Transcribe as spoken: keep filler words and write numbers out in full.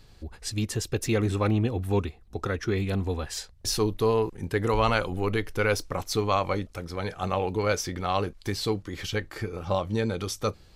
s více specializovanými obvody, pokračuje Jan Voves. Jsou to integrované obvody, které zpracovávají takzvané analogové signály. Ty jsou, bych řekl, hlavně nedostat.